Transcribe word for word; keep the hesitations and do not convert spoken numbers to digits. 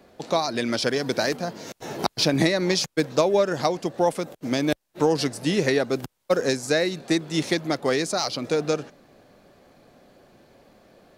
للمشاريع بتاعتها، عشان هي مش بتدور هاو تو بروفيت من البروجكتس دي، هي بتدور ازاي تدي خدمه كويسه عشان تقدر